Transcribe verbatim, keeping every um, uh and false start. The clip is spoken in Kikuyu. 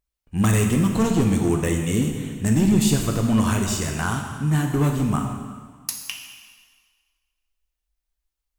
Marenge makoragio mĩgũnda-inĩ na nĩ irio cia bata mũno harĩ ciana na andũ agima.